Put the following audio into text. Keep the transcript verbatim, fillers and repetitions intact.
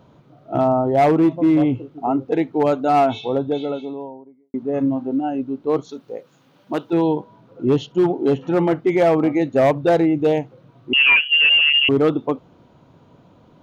ಯಾವ ರೀತಿ ಆಂತರಿಕವಾದ ಒಳಜಗಳಗಳು ಅವರಿಗೆ ಇದೆ ಅನ್ನೋದನ್ನ ಇದು ತೋರಿಸುತ್ತೆ ಮತ್ತು ಎಷ್ಟು ಎಷ್ಟರ ಮಟ್ಟಿಗೆ ಅವರಿಗೆ ಜವಾಬ್ದಾರಿ ಇದೆ ವಿರೋಧ ಪಕ್ಷ